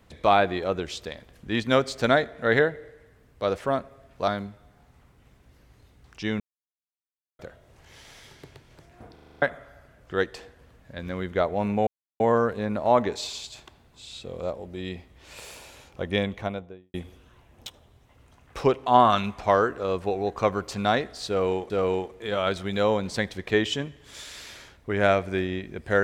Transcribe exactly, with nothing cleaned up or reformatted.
by the other stand. These notes tonight, right here, by the front, Lime, June, there. All right, great. And then we've got one more in August. So that will be, again, kind of the put on part of what we'll cover tonight. So, so you know, as we know in sanctification, we have the, the paradigm